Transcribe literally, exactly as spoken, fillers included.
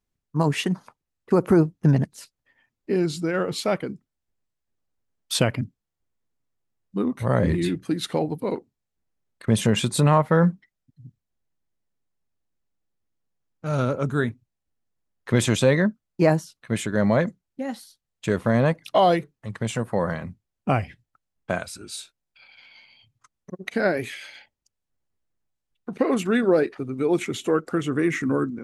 Motion to approve the minutes. Is there a second? Second. Luke, right. Can you please call the vote? Commissioner Schützenhofer? Uh, agree. Commissioner Sager? Yes. Commissioner Graham-White? Yes. Chair Franek? Aye. And Commissioner Forehand? Aye. Passes. Okay. Proposed rewrite of the Village Historic Preservation Ordinance